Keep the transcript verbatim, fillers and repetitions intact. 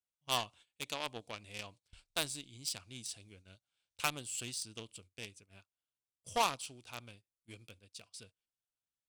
啊，哎，跟我没关系哦。但是影响力成员呢，他们随时都准备怎么样，跨出他们原本的角色。